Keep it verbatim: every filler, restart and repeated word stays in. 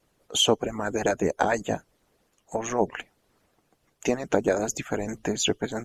sobre madera de haya o roble. Tiene talladas diferentes representaciones